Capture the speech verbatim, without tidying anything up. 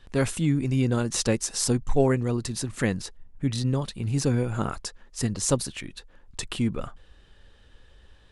There are few in the United States so poor in relatives and friends who did not, in his or her heart, send a substitute to Cuba.